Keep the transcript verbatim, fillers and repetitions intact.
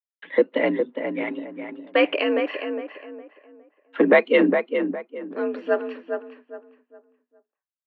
حته ان حته ان يعني يعني باك اند في الباك اند باك اند بالظبط.